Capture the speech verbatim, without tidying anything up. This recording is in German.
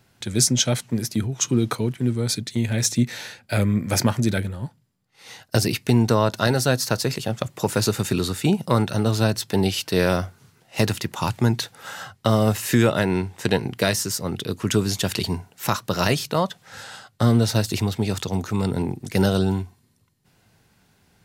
Wissenschaften ist die Hochschule, Code University heißt die. Ähm, was machen Sie da genau? Also ich bin dort einerseits tatsächlich einfach Professor für Philosophie und andererseits bin ich der Head of Department äh, für, einen, für den geistes- und äh, kulturwissenschaftlichen Fachbereich dort. Ähm, das heißt, ich muss mich auch darum kümmern, einen generellen